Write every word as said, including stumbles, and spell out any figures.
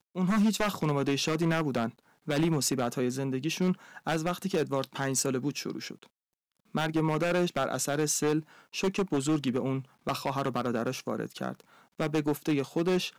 اونها هیچ وقت خانواده شادی نبودن، ولی مصیبت‌های زندگیشون از وقتی که ادوارد پنج ساله بود شروع شد. مرگ مادرش بر اثر سل شوک بزرگی به اون و خواهر و برادرش وارد کرد و به گفته خودش